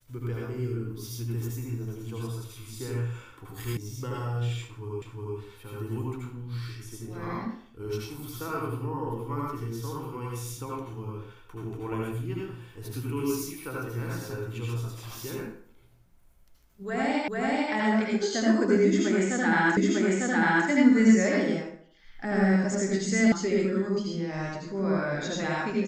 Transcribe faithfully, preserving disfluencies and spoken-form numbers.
me permet euh, aussi de tester des intelligences artificielles pour créer des images, pour, pour faire des retouches, et cetera. Ouais. Euh, je trouve ça vraiment, vraiment intéressant, vraiment excitant pour, pour, pour l'avenir. Est-ce que toi aussi tu t'intéresses à l'intelligence artificielle ? Ouais, ouais, alors et je t'avoue qu'au début je voyais ça d'un, je voyais ça d'un très mauvais œil. Euh, parce que tu sais, je suis écolo, puis euh, du coup, euh, j'avais appris